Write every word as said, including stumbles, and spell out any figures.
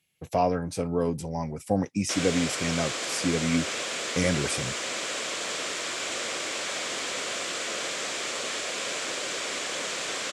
father and son Rhodes, along with former E C W standout C W Anderson.